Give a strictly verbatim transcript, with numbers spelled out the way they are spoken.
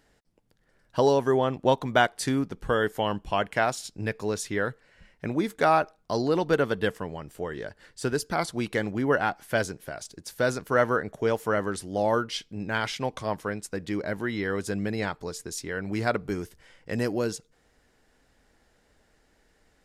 Hello everyone, welcome back to the Prairie Farm Podcast. Nicholas here, and we've got a little bit of a different one for you. So this past weekend, we were at Pheasant Fest. It's Pheasant Forever and Quail Forever's large national conference they do every year. It was in Minneapolis this year, and we had a booth, and it was